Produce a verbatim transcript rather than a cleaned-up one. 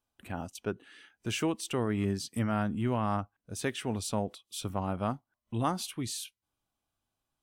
podcasts. But the short story is, Emma, you are a sexual assault survivor. Last we